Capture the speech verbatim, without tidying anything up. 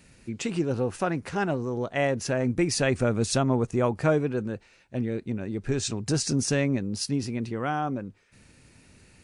cheeky little funny kind of little ad saying be safe over summer with the old COVID and the and your you know your personal distancing and sneezing into your arm and